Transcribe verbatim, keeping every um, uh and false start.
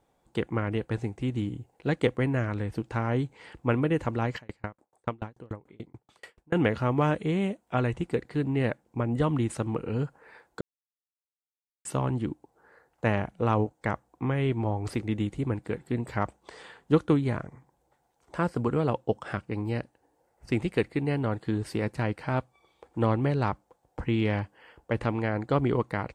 เก็บมาเนี่ยเป็นสิ่งที่ดีและเก็บไว้นานเลยสุดท้ายมันไม่ได้ทำร้ายใครครับทำร้ายตัวเราเองนั่นหมายความว่าเอ๊ะอะไรที่เกิดขึ้นเนี่ยมันย่อมดีเสมอก็ซ่อนอยู่แต่เรากลับไม่มองสิ่งดีๆที่มันเกิดขึ้นครับยกตัวอย่างถ้าสมมติว่าเราอกหักอย่างเงี้ยสิ่งที่เกิดขึ้นแน่นอนคือเสียใจครับนอนไม่หลับเพลียไปทำงานก็มีโอกาส